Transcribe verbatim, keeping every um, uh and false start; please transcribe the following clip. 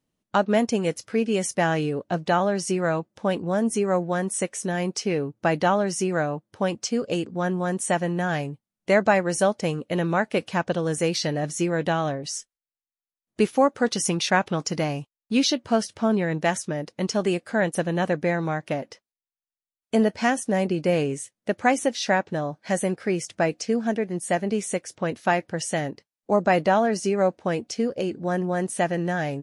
augmenting its previous value of zero point one zero one six nine two by zero point two eight one one seven nine, thereby resulting in a market capitalization of zero dollars. Before purchasing shrapnel today, you should postpone your investment until the occurrence of another bear market. In the past ninety days, the price of shrapnel has increased by two hundred seventy-six point five percent, or by zero point two eight one one seven nine,